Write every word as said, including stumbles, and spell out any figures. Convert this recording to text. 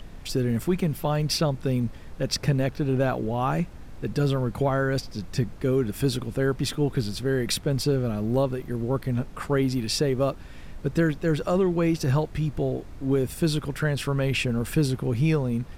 And if we can find something that's connected to that why, that doesn't require us to, to go to physical therapy school because it's very expensive, and I love that you're working crazy to save up. But there's there's other ways to help people with physical transformation or physical healing